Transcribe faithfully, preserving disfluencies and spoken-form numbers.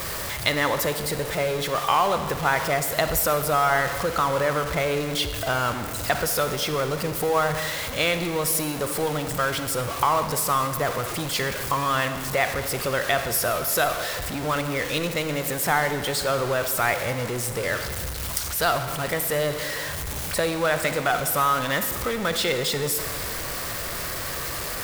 And that will take you to the page where all of the podcast episodes are. Click on whatever page, um, episode that you are looking for, and you will see the full-length versions of all of the songs that were featured on that particular episode. So if you want to hear anything in its entirety, just go to the website and it is there. So, like I said, tell you what I think about the song, and that's pretty much it. It should just